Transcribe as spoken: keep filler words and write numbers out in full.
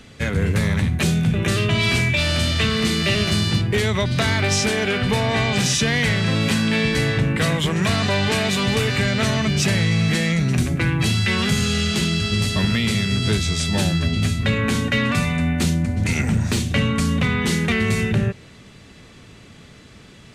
Everybody said it was a shame, 'cause her mama was a wicked on a chain gang, a mean, vicious woman.